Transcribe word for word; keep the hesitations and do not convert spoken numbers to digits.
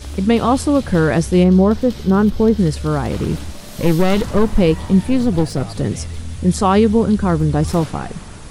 It may also occur as the amorphous, non-poisonous variety, a red, opaque, infusible substance, insoluble in carbon disulfide.